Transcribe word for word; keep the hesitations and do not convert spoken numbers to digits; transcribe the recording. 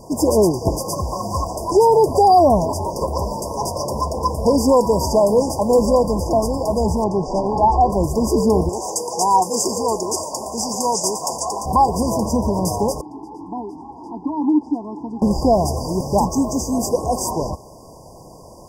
Ey. Beautiful. Who's your dish, Jamie? And there's your dish, Jamie. And there's your dish, Jamie. Now, Evers, this is your dish. Now, this is your dish. This is your dish. Mike, here's the chicken and stick. Mate, I got them all together so we can share. Did you just use the S word?